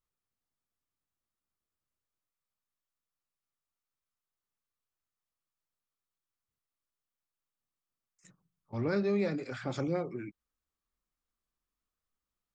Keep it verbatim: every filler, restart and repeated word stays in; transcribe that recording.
والله ده يعني احنا خلينا